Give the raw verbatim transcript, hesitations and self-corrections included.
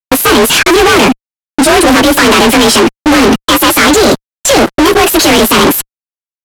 Settings, under water. George will help you find that information. one. S S I D. two. Network security settings.